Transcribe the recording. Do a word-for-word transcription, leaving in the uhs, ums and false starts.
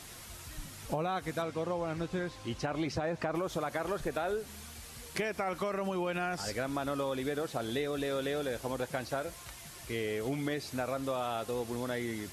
Hola, ¿qué tal, Corro? Buenas noches. Y Charly Sáez, Carlos. Hola, Carlos, ¿qué tal? ¿Qué tal, Corro? Muy buenas. Al gran Manolo Oliveros, al Leo, Leo, Leo, le dejamos descansar, que un mes narrando a todo pulmón ahí